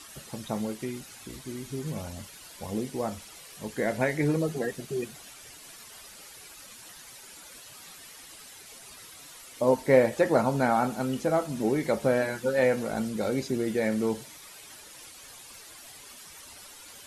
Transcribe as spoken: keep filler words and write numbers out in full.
song song với cái, cái, cái hướng là quản lý của anh. Ok, anh thấy cái hướng đó có vẻ cũng tuyệt. Ok, chắc là hôm nào anh anh set up một buổi cà phê với em rồi anh gửi cái xê vê cho em luôn.